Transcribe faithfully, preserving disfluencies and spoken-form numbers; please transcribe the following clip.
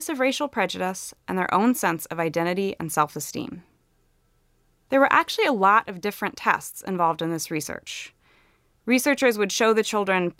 of racial prejudice and their own sense of identity and self-esteem. There were actually a lot of different tests involved in this research. Researchers would show the children